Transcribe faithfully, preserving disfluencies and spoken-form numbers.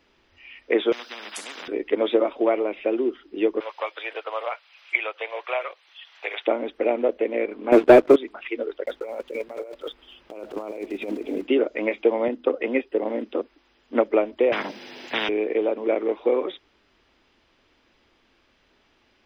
Eso es que no se va a jugar la salud. Yo conozco al presidente Tomás Bach y lo tengo claro, pero están esperando a tener más datos, imagino que están esperando a tener más datos para tomar la decisión definitiva. En este momento, en este momento no plantean eh, el anular los juegos.